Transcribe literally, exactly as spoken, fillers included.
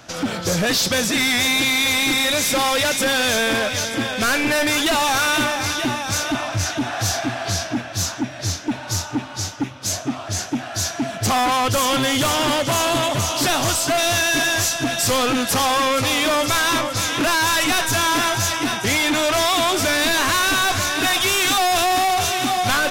بهش به زیر سایت من نمیگم، تا دنیا باشه حسین سلطانی و من رعیتم، این روز